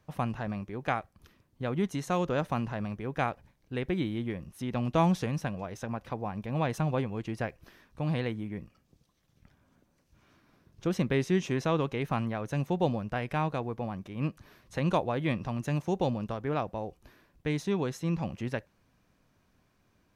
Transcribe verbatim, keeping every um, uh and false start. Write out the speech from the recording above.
一份提名表格。由於只收到一份提名表格，李碧儀議員自動當選成為食物及環境衛生委員會主席。恭喜李議員。早前秘書處收到幾份由政府部門遞交嘅匯報文件，請各委員同政府部門代表留步。秘書會先同主席